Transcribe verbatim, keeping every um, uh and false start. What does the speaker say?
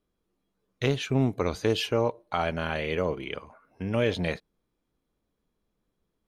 Es un proceso anaerobio, no es necesario